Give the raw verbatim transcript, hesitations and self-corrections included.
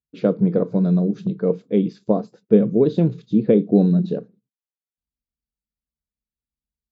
От микрофона наушников Ace Fast T восемь в тихой комнате.